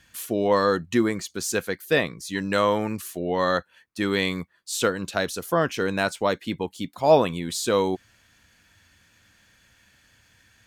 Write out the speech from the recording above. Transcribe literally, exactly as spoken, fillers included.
for doing specific things. You're known for doing certain types of furniture, and that's why people keep calling you. So